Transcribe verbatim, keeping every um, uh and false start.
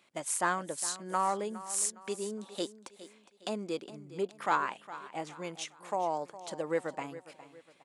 That sound of snarling, spitting hate ended in mid-cry as Wrench crawled to the riverbank.